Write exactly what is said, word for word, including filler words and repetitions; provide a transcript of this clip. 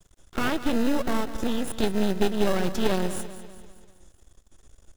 Hi, can you uh, please give me video ideas?